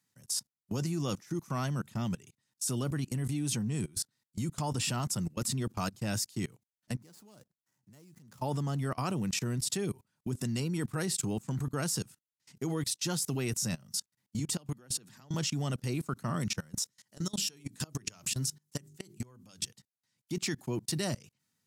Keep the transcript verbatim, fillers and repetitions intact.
Whether you love true crime or comedy, celebrity interviews or news, you call the shots on what's in your podcast queue. And guess what? Now you can call them on your auto insurance too with the Name Your Price tool from Progressive. It works just the way it sounds. You tell Progressive how much you want to pay for car insurance, and they'll show you coverage options that fit your budget. Get your quote today